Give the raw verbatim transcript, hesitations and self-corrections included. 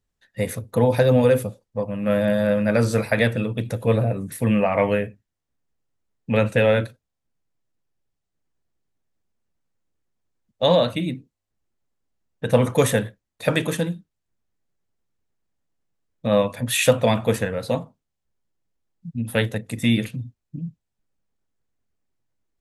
هيفكروه حاجة مقرفة رغم إن من ألذ الحاجات اللي ممكن تاكلها الفول من العربية. ولا أنت إيه رأيك؟ آه أكيد. طب الكشري، تحب الكشري؟ آه ما تحبش الشطة مع الكشري بقى صح؟ فايتك كتير.